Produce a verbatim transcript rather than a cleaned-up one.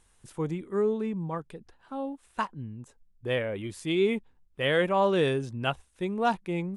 It's for the early market. How fattened. There, you see? There it all is, nothing lacking.